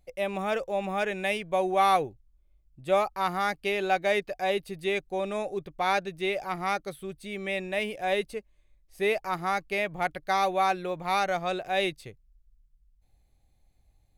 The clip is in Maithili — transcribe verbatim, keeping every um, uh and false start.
एम्हर ओम्हर नहि बौआउ, जँ अहाँकेँ लगैत अछि जे कोनो उत्पाद जे अहाँक सूचीमे नहि अछि से अहाँकेँ भटका वा लोभा रहल अछि।